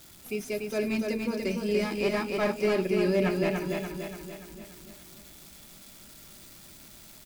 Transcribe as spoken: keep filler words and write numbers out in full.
Visualmente protegida, era parte del río de la Plata.